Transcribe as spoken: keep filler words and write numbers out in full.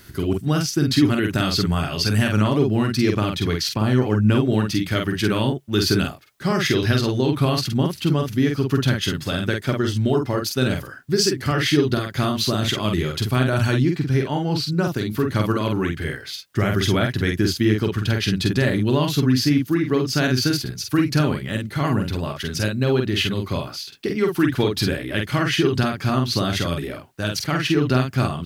with less than two hundred thousand miles and have an auto warranty about to expire or no warranty coverage at all? Listen up. CarShield has a low-cost month-to-month vehicle protection plan that covers more parts than ever. Visit carshield.com slash audio to find out how you can pay almost nothing for covered auto repairs. Drivers who activate this vehicle protection today will also receive free roadside assistance, free towing, and car rental options at no additional cost. Get your free quote today at carshield.com slash audio. That's carshield.com